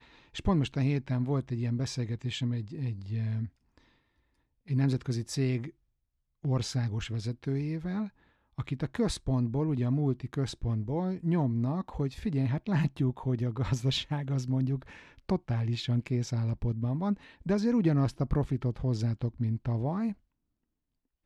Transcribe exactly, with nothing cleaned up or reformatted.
És pont most a héten volt egy ilyen beszélgetésem egy, egy, egy nemzetközi cég országos vezetőjével, akit a központból, ugye a multi központból nyomnak, hogy figyelj, hát látjuk, hogy a gazdaság az mondjuk totálisan kész állapotban van, de azért ugyanazt a profitot hozzátok, mint tavaly,